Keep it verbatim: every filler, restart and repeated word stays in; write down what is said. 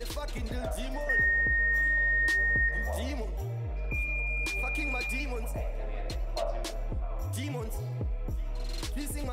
Fucking little demon. Demon. Fucking my demons. Demons. Kissing my